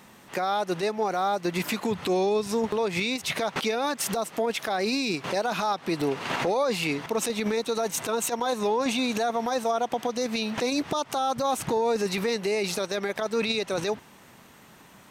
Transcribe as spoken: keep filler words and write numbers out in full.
Demorado, dificultoso, logística que antes das pontes cair era rápido. Hoje, o procedimento da distância é mais longe e leva mais hora para poder vir. Tem empatado as coisas de vender, de trazer a mercadoria, trazer o